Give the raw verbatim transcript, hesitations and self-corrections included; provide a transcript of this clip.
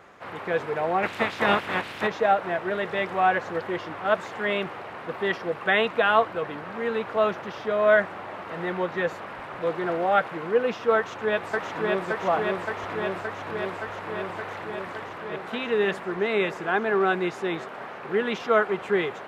because we don't want to fish out, fish out in that really big water, so we're fishing upstream. The fish will bank out, they'll be really close to shore, and then we'll just, we're going to walk through really short strips, short strips, short strips, short strips, short strips, short strips, short strips. The key to this for me is that I'm going to run these things really short retrieves.